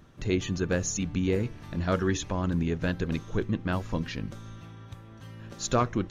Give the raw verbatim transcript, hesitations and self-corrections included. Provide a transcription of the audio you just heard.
limitations of S C B A, and how to respond in the event of an equipment malfunction. Stocked with